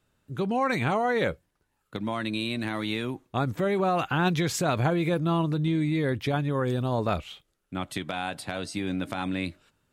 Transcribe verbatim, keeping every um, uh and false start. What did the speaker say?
Good morning. How are you? Good morning, Ian. How are you? I'm very well. And yourself? How are you getting on in the new year, January and all that? Not too bad. How's you and the family?